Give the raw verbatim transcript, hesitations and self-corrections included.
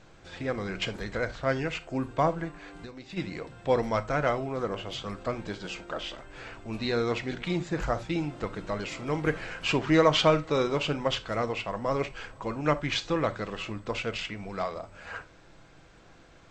anciano de ochenta y tres años, culpable de homicidio por matar a uno de los asaltantes de su casa. Un día de dos mil quince, Jacinto, que tal es su nombre, sufrió el asalto de dos enmascarados armados con una pistola que resultó ser simulada.